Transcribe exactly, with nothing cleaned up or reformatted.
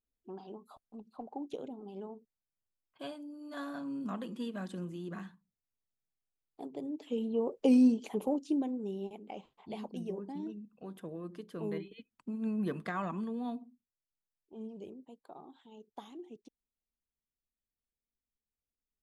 đằng này luôn, không không cứu chữa đằng này luôn. Thế uh, nó định thi vào trường gì bà? Nó tính thi vô y thành phố Hồ Chí Minh nè, đại đại học y dược á. Ôi trời ơi, cái trường ừ. đấy điểm cao lắm đúng không? Ừ, điểm phải cỡ hai tám hay chín.